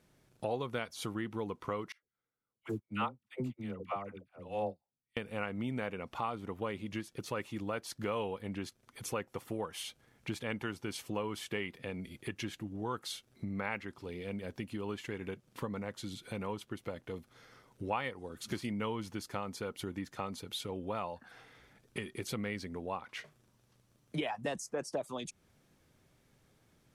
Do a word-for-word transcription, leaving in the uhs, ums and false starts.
all of that cerebral approach with not thinking about it at all. And, and I mean that in a positive way. He just, it's like he lets go and just, it's like the Force just enters this flow state and it just works magically. And I think you illustrated it from an X's and O's perspective, why it works, because he knows this concepts or these concepts so well. It, it's amazing to watch. Yeah, that's, that's definitely true.